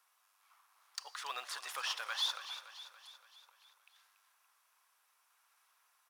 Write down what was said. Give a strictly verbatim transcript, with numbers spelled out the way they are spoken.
Och från den trettioförsta versen.